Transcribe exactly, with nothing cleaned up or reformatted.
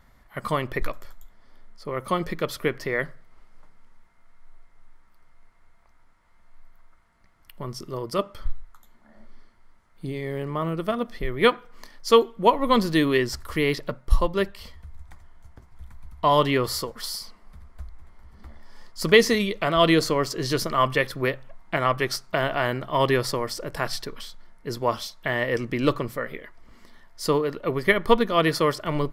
our coin pickup. So our coin pickup script here, once it loads up here in MonoDevelop, here we go. So what we're going to do is create a public audio source. So basically an audio source is just an object with an object, uh, an audio source attached to it is what uh, it'll be looking for here. So it, we'll create a public audio source and we'll